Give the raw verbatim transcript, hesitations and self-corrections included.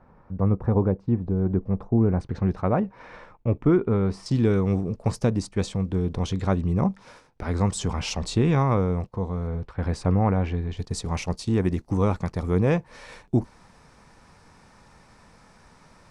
dans nos prérogatives de, de contrôle de l'inspection du travail, on peut, euh, si le, on, on constate des situations de danger grave imminent, par exemple sur un chantier, hein, euh, encore euh, très récemment, là j'ai, j'étais sur un chantier, il y avait des couvreurs qui intervenaient, ou